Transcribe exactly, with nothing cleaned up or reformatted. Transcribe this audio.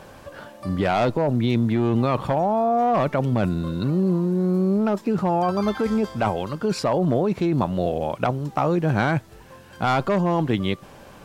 Vợ của ông Diêm Vương khó ở trong mình, nó cứ ho, nó cứ nhức đầu, nó cứ sổ mũi khi mà mùa đông tới đó hả. À, có hôm thì nhiệt